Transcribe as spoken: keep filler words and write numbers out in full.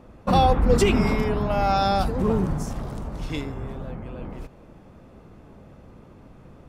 Oh, gila. Gila, gila, gila.